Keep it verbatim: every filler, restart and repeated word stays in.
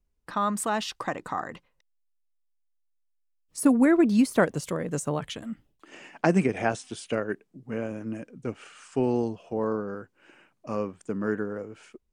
com slash credit card. So where would you start the story of this election? I think it has to start when the full horror of the murder of